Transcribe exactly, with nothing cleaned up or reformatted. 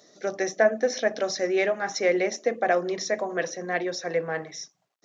Los protestantes retrocedieron hacia el este para unirse con mercenarios alemanes.